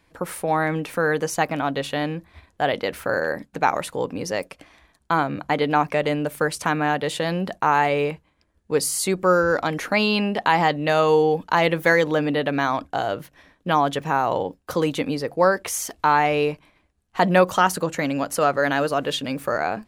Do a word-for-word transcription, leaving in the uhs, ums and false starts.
performed for the second audition that I did for the Bauer School of Music. Um, I did not get in the first time I auditioned. I was super untrained. I had no, I had a very limited amount of knowledge of how collegiate music works. I had no classical training whatsoever, and I was auditioning for a